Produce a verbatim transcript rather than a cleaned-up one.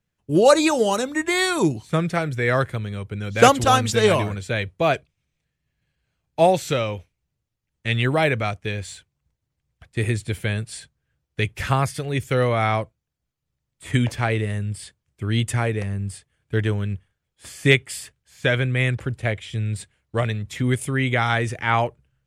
What do you want him to do? Sometimes they are coming open, though. That's Sometimes one thing they I are. do want to say. But also, and you're right about this, to his defense, they constantly throw out two tight ends, three tight ends. They're doing six, seven-man protections, running two or three guys out